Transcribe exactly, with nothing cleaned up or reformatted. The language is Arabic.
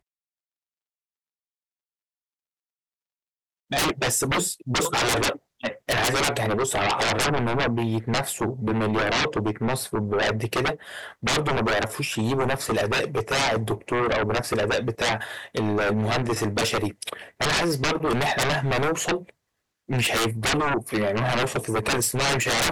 يعني بس بص بص على الرغم، انا عايز اقول لك يعني بص على على الرغم ان هما بيتنافسوا بمليارات وبيتنافسوا بقد كده، برضه ما بيعرفوش يجيبوا نفس الاداء بتاع الدكتور او بنفس الاداء بتاع المهندس البشري. انا حاسس برضه ان احنا مهما نوصل مش هيفضلوا في، يعني مهما نوصل في الذكاء الاصطناعي مش هيعرفوا